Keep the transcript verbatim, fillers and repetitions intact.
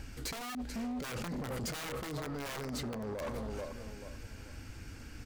that I think the photographers in the audience are going to love.